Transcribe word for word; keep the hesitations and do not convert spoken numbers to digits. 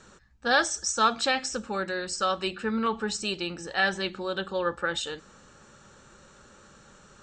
Thus, Sobchak's supporters saw the criminal proceedings as a political repression.